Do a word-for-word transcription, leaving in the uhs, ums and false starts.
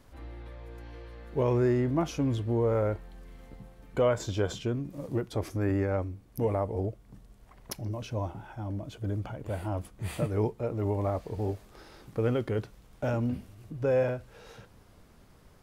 Well, the mushrooms were Guy's suggestion, ripped off the um, Royal Albert Hall. I'm not sure how much of an impact they have at, the, at the Royal Albert Hall, but they look good. Um, they're